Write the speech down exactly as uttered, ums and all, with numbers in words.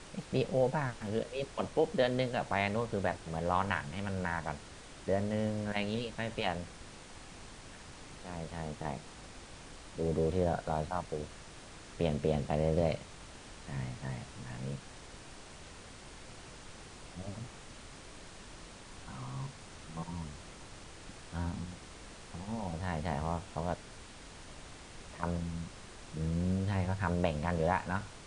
เอช บี โอ บ้างคืออันนี้หมดปุ๊บเดือนหนึงก็ไปอันนู้นคือแบบเหมือนรอหนังให้มันมาก่อนเดือนหนึงอะไรอย่างนี้ค่อยเปลี่ยนใช่ใช่ใช่ดูดูที่เราเราชอบดูเปลี่ยนเปลี่ยนไปเรื่อยๆใช่ใช่ประมาณนี้อ๋ออ๋ออ๋ออ๋อใช่ใช่เพราะเขาก็ทำอืมใช่เขาทำแบ่งกันอยู่แล้วเนาะ